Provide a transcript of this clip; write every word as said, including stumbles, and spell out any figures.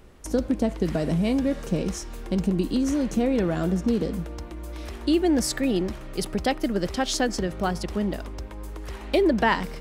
Still protected by the hand grip case and can be easily carried around as needed. Even the screen is protected with a touch-sensitive plastic window. In the back,